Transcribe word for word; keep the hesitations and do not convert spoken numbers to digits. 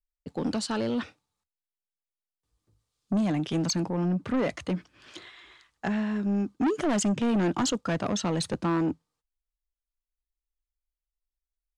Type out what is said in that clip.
kuntosalilla. Mielenkiintoisen kuuluinen projekti. Öö, minkälaisen keinoin asukkaita osallistetaan